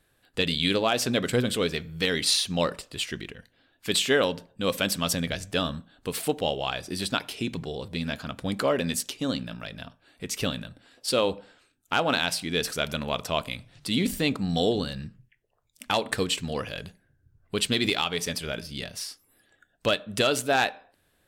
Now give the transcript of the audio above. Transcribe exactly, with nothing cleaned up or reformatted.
that he utilized in there, but Trace McSorley is a very smart distributor. Fitzgerald, no offense, I'm not saying the guy's dumb, but football-wise, is just not capable of being that kind of point guard, and it's killing them right now. It's killing them. So I want to ask you this, because I've done a lot of talking. Do you think Mullen outcoached Moorhead? Which maybe the obvious answer to that is yes. But does that